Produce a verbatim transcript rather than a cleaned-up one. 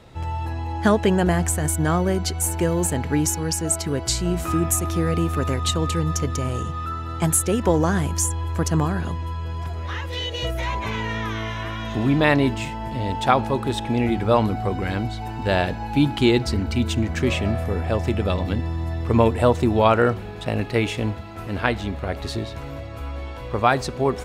helping them access knowledge, skills, and resources to achieve food security for their children today and stable lives for tomorrow. We manage uh, child-focused community development programs that feed kids and teach nutrition for healthy development, promote healthy water, sanitation, and hygiene practices, provide support